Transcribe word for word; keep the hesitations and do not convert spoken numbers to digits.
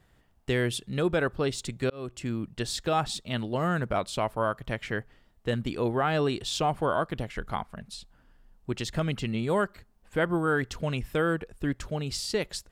There's no better place to go to discuss and learn about software architecture than the O'Reilly Software Architecture Conference, which is coming to New York February twenty-third through twenty-sixth